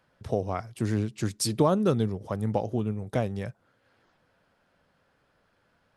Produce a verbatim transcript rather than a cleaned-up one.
破坏，就是就是极端的那种环境保护的那种概念。